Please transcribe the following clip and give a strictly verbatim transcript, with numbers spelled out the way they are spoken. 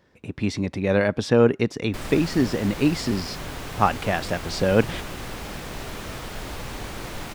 a Piecing It Together episode. It's a Faces and Aces podcast episode.